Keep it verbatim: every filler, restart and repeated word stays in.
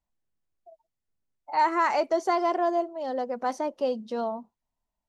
Ajá, entonces agarró del mío. Lo que pasa es que yo